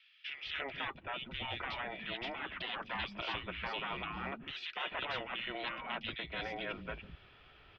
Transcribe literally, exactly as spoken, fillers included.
Concept that we'll go into much more depth as the show goes on. Basically what you know at the beginning is that